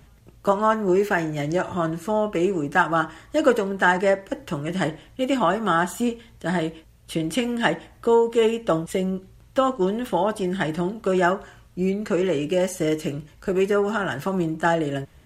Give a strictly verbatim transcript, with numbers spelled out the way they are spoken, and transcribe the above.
國安會發言人約翰科比回答話：一個重大嘅不同嘅係呢啲海馬斯就係全稱係高機動性多管火箭系統，具有遠距離嘅射程，佢俾咗烏克蘭方面帶嚟能